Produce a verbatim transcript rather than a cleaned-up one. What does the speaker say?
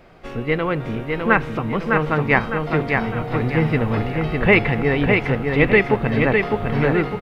时间的问题，那什么时候上架？就这样一个关键性的问题，可以肯定的一点，绝对不可能，绝对不可能的日子。